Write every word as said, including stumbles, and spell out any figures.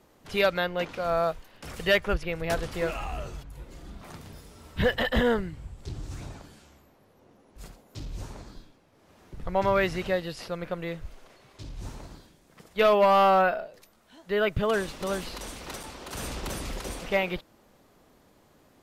Tee up, man, like uh, the Dead Clips game, we have the tee up. I'm on my way, Z K, just let me come to you. Yo, uh, they like pillars, pillars. I can't get you.